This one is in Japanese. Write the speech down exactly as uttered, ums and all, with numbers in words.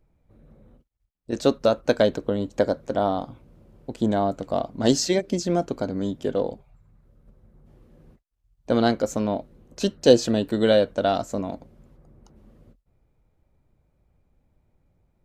で、ちょっとあったかいところに行きたかったら、沖縄とか、まあ石垣島とかでもいいけど、でもなんかその、ちっちゃい島行くぐらいやったら、その、